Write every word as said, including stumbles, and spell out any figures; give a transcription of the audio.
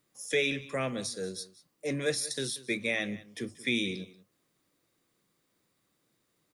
failed promises, investors began to feel